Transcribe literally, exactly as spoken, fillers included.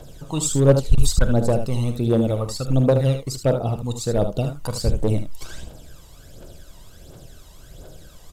कोई सूरत हिफ्ज़ करना चाहते हैं तो ये मेरा व्हाट्सएप नंबर है, इस पर आप मुझसे रब्ता कर सकते हैं।